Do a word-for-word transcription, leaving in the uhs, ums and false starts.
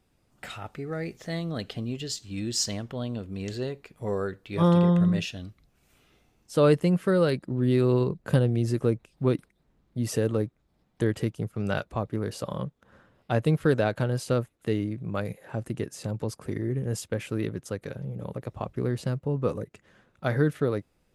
copyright thing? Like, can you just use sampling of music, or do you have um, to get permission? So I think for like real kind of music, like what you said, like they're taking from that popular song, I think for that kind of stuff, they might have to get samples cleared, and especially if it's like a, you know, like a popular sample. But like I heard for like